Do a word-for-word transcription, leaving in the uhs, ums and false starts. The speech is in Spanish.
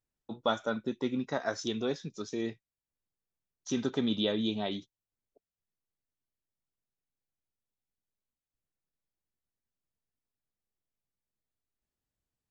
bastante técnica haciendo eso, entonces siento que me iría bien ahí.